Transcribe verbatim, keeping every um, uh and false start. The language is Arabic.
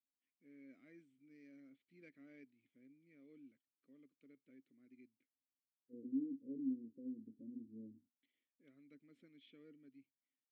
آه عايزني افتيلك عادي فاهمني، هقول لك هقول لك الطريقه بتاعتهم عادي جدا. ليه؟ قول لي طيب بتعمل ازاي؟ آه، عندك مثلا الشاورما دي،